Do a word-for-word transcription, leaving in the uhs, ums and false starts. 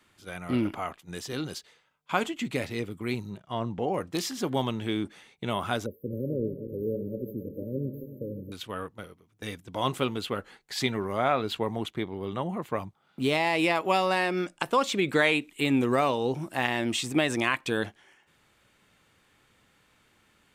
then, or mm. apart from this illness. How did you get Eva Green on board? This is a woman who, you know, has a phenomenal role. Obviously, the Bond film is where they, the Bond film is where Casino Royale is where most people will know her from. Yeah, yeah. Well, um, I thought she'd be great in the role. Um, she's an amazing actor.